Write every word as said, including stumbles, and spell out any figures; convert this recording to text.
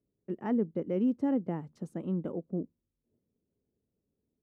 alif da ɗari tara da casa'in da uku.